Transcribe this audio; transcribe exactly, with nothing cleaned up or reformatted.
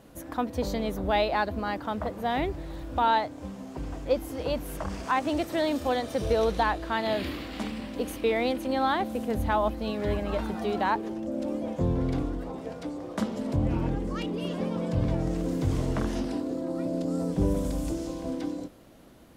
Competition is way out of my comfort zone, but it's, it's, I think it's really important to build that kind of experience in your life, because how often are you really going to get to do that?